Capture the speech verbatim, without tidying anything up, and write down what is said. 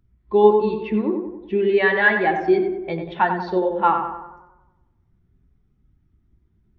Goh Ee Choo, Juliana Yasin, and Chan Soh Ha.